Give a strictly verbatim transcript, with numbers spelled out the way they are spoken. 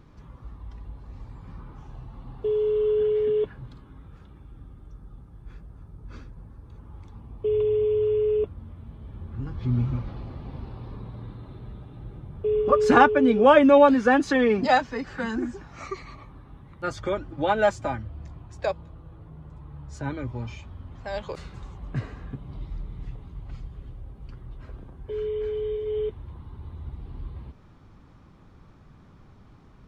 What's happening? Why no one is answering? Yeah, fake friends. That's good. One last time. Stop. Samer Khosh. Samer Khosh.